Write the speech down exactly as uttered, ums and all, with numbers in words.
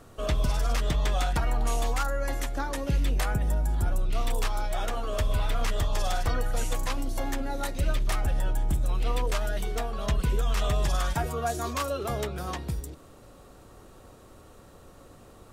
I'm all alone now.